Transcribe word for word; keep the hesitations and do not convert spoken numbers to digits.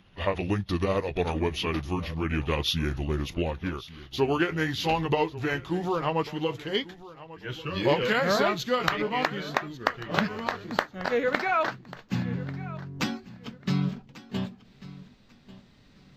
have a link to that up on our website at virgin radio dot c a, the latest blog here. So we're getting a song about Vancouver and how much we love cake? Yes, sir. Yeah. Okay, right. Sounds good. one hundred Monkeys. Okay, here we go.